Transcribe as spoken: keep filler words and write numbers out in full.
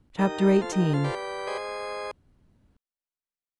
Chapter eighteen.